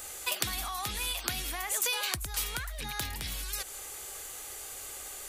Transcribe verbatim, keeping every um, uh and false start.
My only, my bestie.